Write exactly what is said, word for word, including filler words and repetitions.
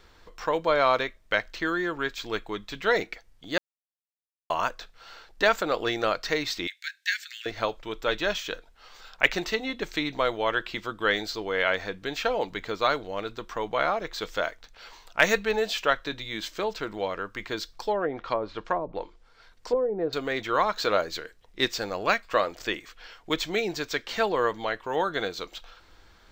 probiotic, bacteria-rich liquid to drink. Yeah, not. Definitely not tasty, but definitely helped with digestion. I continued to feed my water kefir grains the way I had been shown because I wanted the probiotics effect. I had been instructed to use filtered water because chlorine caused a problem. Chlorine is a major oxidizer. It's an electron thief, which means it's a killer of microorganisms.